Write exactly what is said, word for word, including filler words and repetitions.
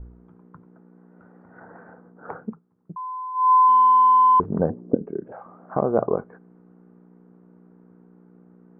Nice centered. How does that look?